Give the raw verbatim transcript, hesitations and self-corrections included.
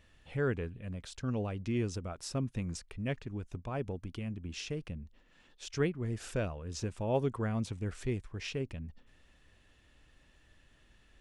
inherited and external ideas about some things connected with the Bible began to be shaken, straightway fell as if all the grounds of their faith were shaken.